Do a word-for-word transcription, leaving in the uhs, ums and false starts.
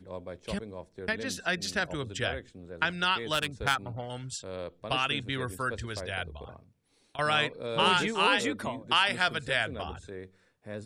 or by chopping Can, off their I limbs just, I just have to object. I'm not letting Pat Mahomes' uh, body be referred to as dad bod. All right, now, uh, I, what would you, what would you call it? I have a dad bod. Has